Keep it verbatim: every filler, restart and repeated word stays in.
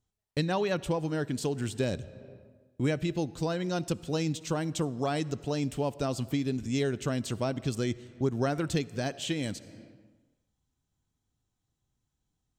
And now we have twelve American soldiers dead. We have people climbing onto planes, trying to ride the plane twelve thousand feet into the air to try and survive because they would rather take that chance